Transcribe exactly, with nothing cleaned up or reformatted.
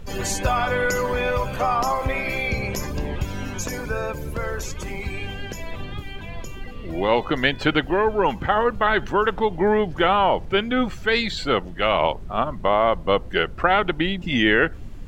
The starter will call me to the first tee. Welcome into the Grow Room, powered by Vertical Groove Golf, the new face of golf. I'm Bob Bupka, proud to be here